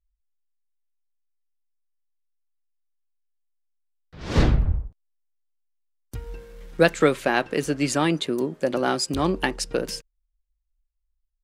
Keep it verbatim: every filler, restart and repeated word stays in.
RetroFab is a design tool that allows non-experts